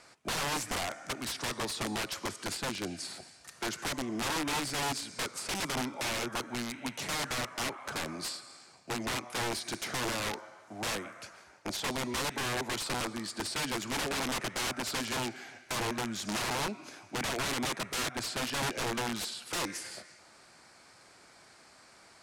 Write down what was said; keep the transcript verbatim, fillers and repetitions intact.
Why is that, that we struggle so much with decisions? There's probably many reasons, but some of them are that we, we care about outcomes. We want things to turn out right. And so we labor over some of these decisions. We don't want to make a bad decision and lose money. We don't want to make a bad decision and lose faith.